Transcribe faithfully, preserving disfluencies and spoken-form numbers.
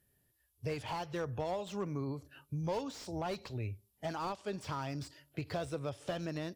They've had their balls removed, most likely and oftentimes because of effeminate